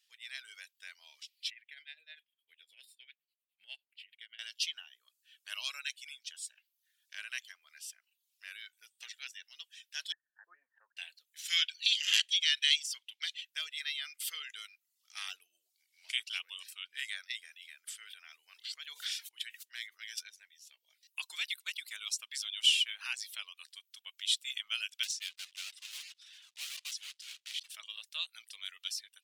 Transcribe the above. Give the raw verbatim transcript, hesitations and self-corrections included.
hogy én elővettem a csirke mellett, hogy az asszony ma csirke mellett csináljon. Mert arra neki nincs eszem. Erre nekem van eszem. Mert ő, csak azért mondom, tehát, hogy, tehát, földön, hát igen, de így szoktuk meg, de hogy én ilyen földön álló két lábbal a föld. Igen, igen, igen, földön álló manus vagyok, úgyhogy meg, meg ez, ez nem is zavar. Akkor vegyük, vegyük elő azt a bizonyos házi feladatot, Tuba Pisti, én veled beszéltem telefonon, arra az volt Pisti feladata, nem tudom, erről beszélted